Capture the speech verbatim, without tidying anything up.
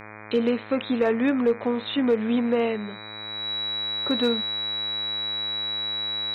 et les feux qu'il allume le consument lui-même. Que de